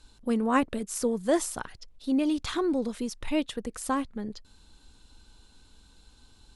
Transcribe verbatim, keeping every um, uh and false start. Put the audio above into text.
When Whitebird saw this sight, he nearly tumbled off his perch with excitement.